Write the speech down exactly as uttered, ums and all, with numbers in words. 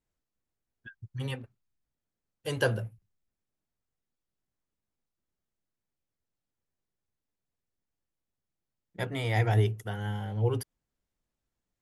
مين يبدأ؟ انت ابدأ. يا ابني عيب عليك، ده انا مولود.